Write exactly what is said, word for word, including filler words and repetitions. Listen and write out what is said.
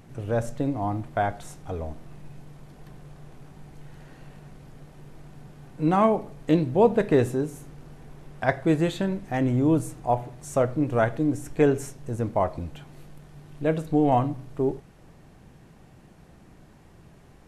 resting on facts alone. Now, in both the cases, acquisition and use of certain writing skills is important. Let us move on to